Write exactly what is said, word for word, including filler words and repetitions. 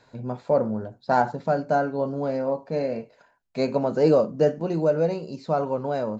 misma fórmula. O sea, hace falta algo nuevo que, que, como te digo, Deadpool y Wolverine hizo algo nuevo.